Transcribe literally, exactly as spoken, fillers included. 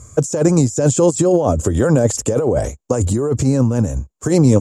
Setting essentials you'll want for your next getaway, like European linen, premium